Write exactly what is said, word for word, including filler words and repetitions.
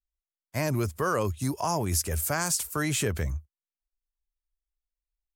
And with Burrow, you always get fast, free shipping.